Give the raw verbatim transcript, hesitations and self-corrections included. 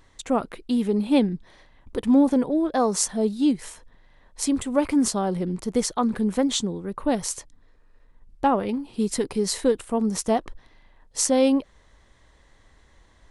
struck even him, but more than all else her youth seemed to reconcile him to this unconventional request. Bowing, he took his foot from the step, saying,